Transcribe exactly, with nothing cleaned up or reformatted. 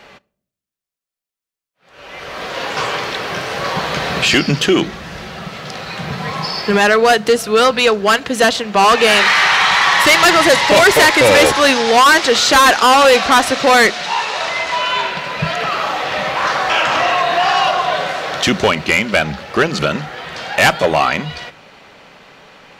Shooting two. No matter what, this will be a one-possession ball game. Saint Michael's has four oh, seconds to basically launch a shot all the way across the court. Two-point game, Van Grinsven at the line.